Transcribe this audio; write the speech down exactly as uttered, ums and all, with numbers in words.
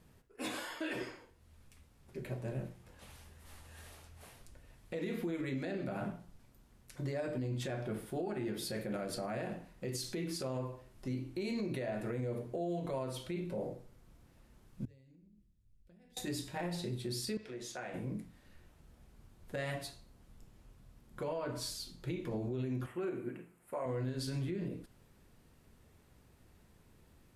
You cut that out. And if we remember the opening chapter forty of Second Isaiah, it speaks of the ingathering of all God's people. Then perhaps this passage is simply saying that God's people will include foreigners and eunuchs.